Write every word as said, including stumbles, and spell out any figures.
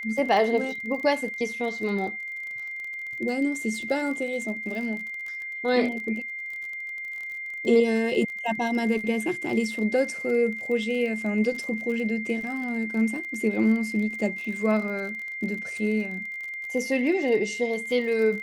Je sais pas, je Ouais, réfléchis beaucoup à cette question en ce moment. ouais, non, c'est super intéressant, vraiment. Ouais. Non, c'est Et, euh, et à part Madagascar, t'es allé sur d'autres euh, projets, enfin d'autres projets de terrain euh, comme ça? Ou c'est vraiment celui que t'as pu voir euh, de près euh C'est celui où je, je suis restée le